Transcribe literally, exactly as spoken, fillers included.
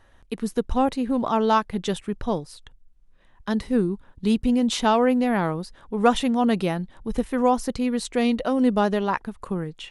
It was the party whom Arlach had just repulsed, and who, leaping and showering their arrows, were rushing on again with a ferocity restrained only by their lack of courage.